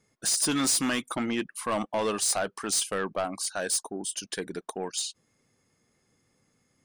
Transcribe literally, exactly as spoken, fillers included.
Students may commute from other Cypress-Fairbanks high schools to take the course.